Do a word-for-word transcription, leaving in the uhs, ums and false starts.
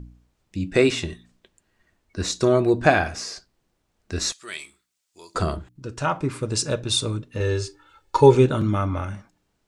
Be patient. The storm will pass. The spring will come. The topic for this episode is COVID on my mind.